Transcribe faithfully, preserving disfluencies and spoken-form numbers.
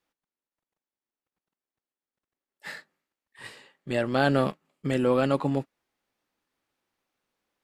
Mi hermano me lo gano como